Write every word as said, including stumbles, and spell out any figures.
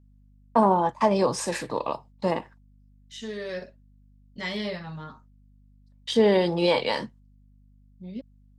呃，他得有四十多了，对，是男演员吗？是女演员。女